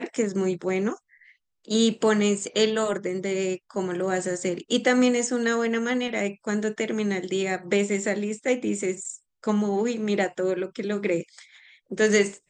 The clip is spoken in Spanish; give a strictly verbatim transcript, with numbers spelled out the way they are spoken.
que es muy bueno, y pones el orden de cómo lo vas a hacer. Y también es una buena manera de cuando termina el día, ves esa lista y dices como, uy, mira todo lo que logré. Entonces,